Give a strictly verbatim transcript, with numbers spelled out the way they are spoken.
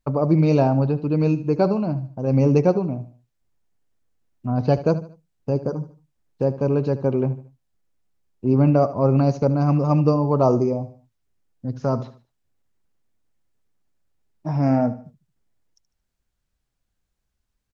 अब अभी मेल आया मुझे, तुझे मेल देखा तूने? अरे मेल देखा तूने? हाँ चेक कर, चेक कर, चेक कर ले, चेक कर ले। इवेंट ऑर्गेनाइज करना है, हम हम दोनों को डाल दिया है एक साथ। हाँ